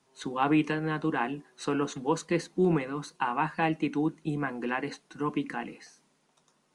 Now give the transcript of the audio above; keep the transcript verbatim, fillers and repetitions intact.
Su hábitat natural son los bosques húmedos a baja altitud y manglares tropicales.